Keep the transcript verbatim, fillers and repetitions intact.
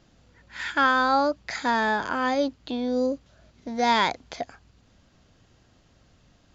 How can I do that?